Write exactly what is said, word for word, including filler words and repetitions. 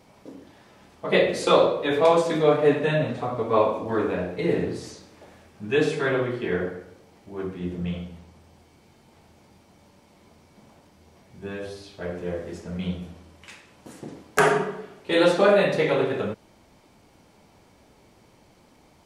Okay, so if I was to go ahead then and talk about where that is, this right over here would be the mean. This right there is the mean. Okay, let's go ahead and take a look at the